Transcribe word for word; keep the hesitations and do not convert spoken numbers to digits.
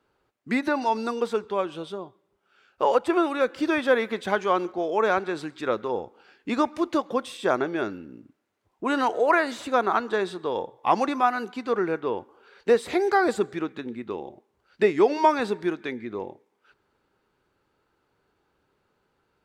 믿음 없는 것을 도와주셔서 어쩌면 우리가 기도의 자리에 이렇게 자주 앉고 오래 앉아있을지라도 이것부터 고치지 않으면 우리는 오랜 시간 앉아있어도 아무리 많은 기도를 해도 내 생각에서 비롯된 기도, 내 욕망에서 비롯된 기도,